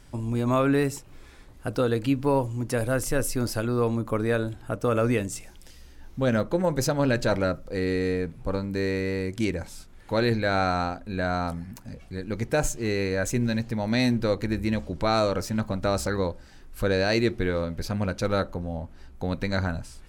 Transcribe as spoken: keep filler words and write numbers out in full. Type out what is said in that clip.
Muy amables a todo el equipo, muchas gracias y un saludo muy cordial a toda la audiencia. Bueno, ¿cómo empezamos la charla? Eh, por donde quieras. ¿Cuál es la, la lo que estás eh, haciendo en este momento? ¿Qué te tiene ocupado? Recién nos contabas algo fuera de aire, pero empezamos la charla como, como tengas ganas.